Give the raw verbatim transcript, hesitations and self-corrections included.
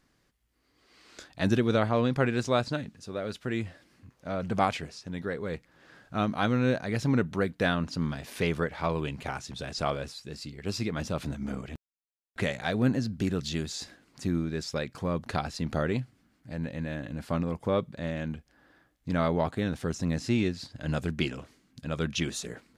Ended it with our Halloween party just last night. So that was pretty uh, debaucherous in a great way. Um, I'm gonna, I guess I'm gonna break down some of my favorite Halloween costumes I saw this this year, just to get myself in the mood. Okay, I went as Beetlejuice to this like club costume party, and in a, in a fun little club. And you know, I walk in, and the first thing I see is another Beetle, another juicer,